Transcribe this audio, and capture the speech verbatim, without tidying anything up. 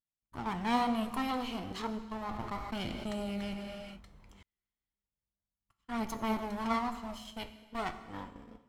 ก่อนหน้านี้ก็ยังเห็นทำตัวปกติดีเลยใครจะไปรู้ว่าเขาคิดแบบนั้น